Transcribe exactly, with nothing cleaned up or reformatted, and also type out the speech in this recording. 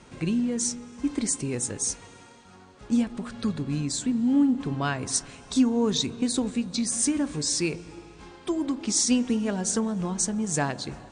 alegrias e tristezas. E é por tudo isso e muito mais que hoje resolvi dizer a você tudo o que sinto em relação à nossa amizade.